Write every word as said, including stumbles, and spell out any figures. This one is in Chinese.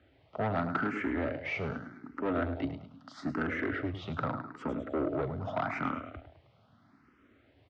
波兰科学院是波兰顶级的学术机构，总部位于华沙。